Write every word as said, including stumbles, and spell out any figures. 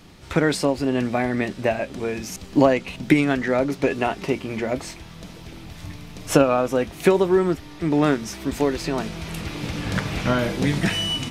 put ourselves in an environment that was like being on drugs but not taking drugs. So I was like, fill the room with balloons from floor to ceiling. Alright, we've got